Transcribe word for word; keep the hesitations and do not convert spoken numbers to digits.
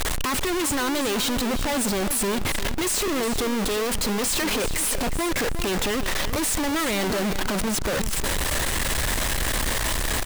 After his nomination to the presidency, Mister Lincoln gave to Mister Hicks, a portrait painter, this memorandum of his birth.